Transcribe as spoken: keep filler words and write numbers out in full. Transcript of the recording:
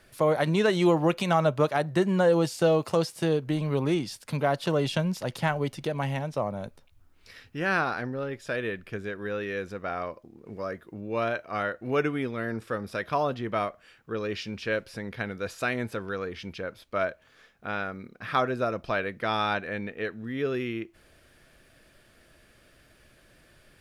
For I knew that you were working on a book. I didn't know it was so close to being released. Congratulations. I can't wait to get my hands on it. Yeah, I'm really excited because it really is about like what are what do we learn from psychology about relationships and kind of the science of relationships, but um, how does that apply to God? And it really